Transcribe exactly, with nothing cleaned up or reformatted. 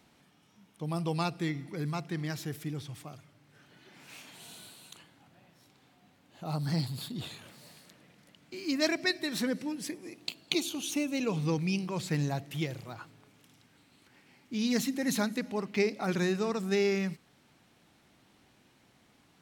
tomando mate, el mate me hace filosofar. Amén. Y de repente se me puso, ¿qué sucede los domingos en la tierra? Y es interesante porque alrededor de